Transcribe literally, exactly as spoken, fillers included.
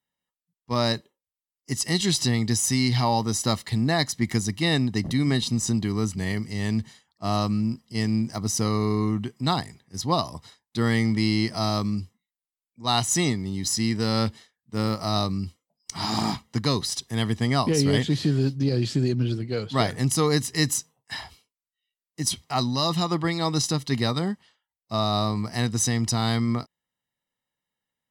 But it's interesting to see how all this stuff connects because, again, they do mention Syndulla's name in um, in episode nine as well. During the um, last scene, you see the the um, ah, the ghost and everything else. Yeah, you right? actually see the yeah, you see the image of the ghost. Right, yeah. And so it's it's it's. I love how they're bringing all this stuff together, um, and at the same time,